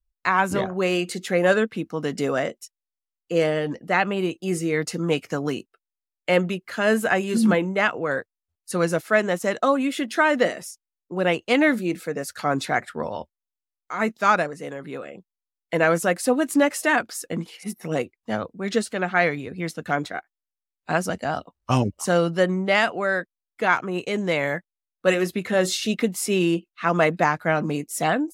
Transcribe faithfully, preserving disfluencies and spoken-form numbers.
as yeah. a way to train other people to do it. And that made it easier to make the leap. And because I used mm-hmm. my network, so as a friend that said, oh, you should try this. When I interviewed for this contract role, I thought I was interviewing. And I was like, so what's next steps? And he's like, no, we're just going to hire you. Here's the contract. I was like, oh. oh. So the network got me in there, but it was because she could see how my background made sense.